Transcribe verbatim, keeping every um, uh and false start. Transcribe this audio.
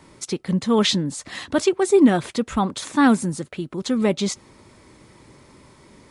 contortions, but it was enough to prompt thousands of people to register